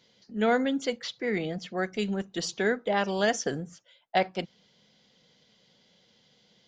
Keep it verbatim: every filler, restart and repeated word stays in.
Norman's experience working with disturbed adolescents at